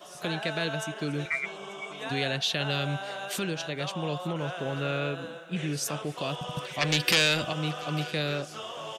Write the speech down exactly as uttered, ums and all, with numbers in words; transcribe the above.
sokkal inkább elveszi tőlünk időjelesen um, fölösleges, monoton uh, időszakokat, amik, uh, amik, amik uh,